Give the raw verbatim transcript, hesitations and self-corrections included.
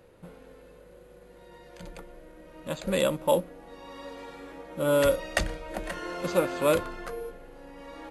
That's me, I'm Pob. Uh, let's have a float.